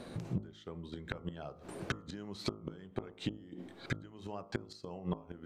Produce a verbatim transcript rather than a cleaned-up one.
deixamos encaminhado. Pedimos também para que pedimos uma atenção na revisão